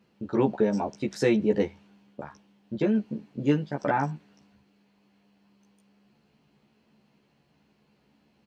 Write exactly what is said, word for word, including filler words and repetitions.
group game object xây gì đây và dừng dừng chập đám